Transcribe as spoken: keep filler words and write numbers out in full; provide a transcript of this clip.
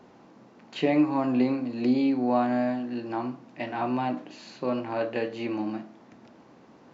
Cheang Hong Lim Lee Wee Nam and Ahmad Sonhadji Mohamad